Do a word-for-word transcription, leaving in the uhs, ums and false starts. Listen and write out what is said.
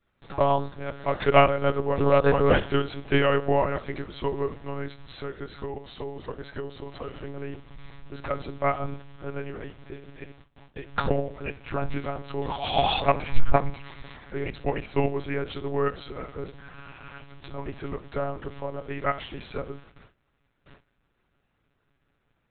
Um, yeah, I could add another one rather than like doing some D I Y. I think it was sort of working on these circuit skill saws, like a skill saw type thing, and he just cuts a button, and then you it it it, it caught and it dragged his hand sort of hand against what he thought was the edge of the work surface. So I need to look down to find out that he'd actually set